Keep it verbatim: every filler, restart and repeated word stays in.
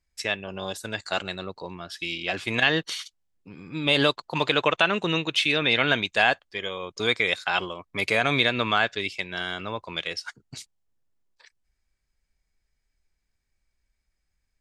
decía, no, no, esto no es carne, no lo comas. Y al final me lo, como que lo cortaron con un cuchillo, me dieron la mitad, pero tuve que dejarlo. Me quedaron mirando mal, pero dije, nah, no voy a comer eso.